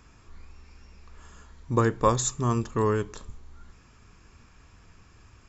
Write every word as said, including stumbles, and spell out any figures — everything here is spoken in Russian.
bypass на андроид